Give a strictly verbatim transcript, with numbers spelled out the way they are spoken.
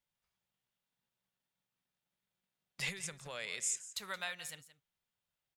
Whose employees? To Ramona's employees.